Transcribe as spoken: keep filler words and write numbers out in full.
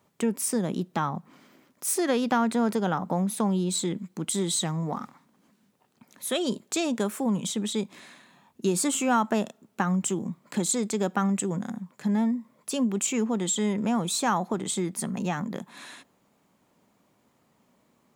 就刺了一刀。刺了一刀之后，这个老公送医是不治身亡。所以这个妇女是不是也是需要被帮助？可是这个帮助呢，可能进不去，或者是没有效，或者是怎么样的。